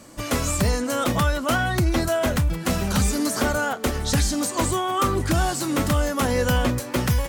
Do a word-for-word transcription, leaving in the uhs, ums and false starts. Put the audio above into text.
Seni oylaydı, kasınız kara, yaşınız uzun, gözüm doymaydı.